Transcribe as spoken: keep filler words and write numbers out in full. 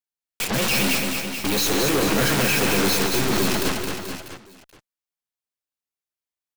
Є суворі обмеження щодо висоти будинку.